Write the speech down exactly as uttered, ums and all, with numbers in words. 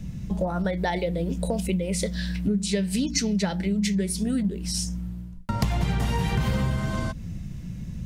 com a Medalha da Inconfidência no dia vinte e um de abril de dois mil e dois.